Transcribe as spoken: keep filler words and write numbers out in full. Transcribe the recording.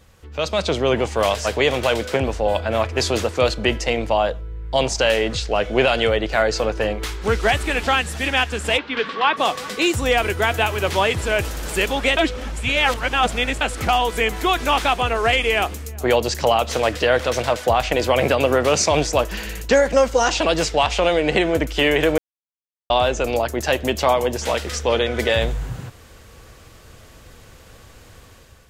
First match was really good for us. Like, we haven't played with Quinn before, and like this was the first big team fight on stage, like with our new A D carry sort of thing. Regret's going to try and spin him out to safety, but Swiper easily able to grab that with a blade surge. Sybil gets Sierra Remouse Ninjas culls him. Good knock up on a radio. We all just collapse, and like Derek doesn't have flash and he's running down the river, so I'm just like, Derek, no flash, and I just flash on him and hit him with a Q, hit him with eyes, and like we take mid tower and we're just like exploding the game.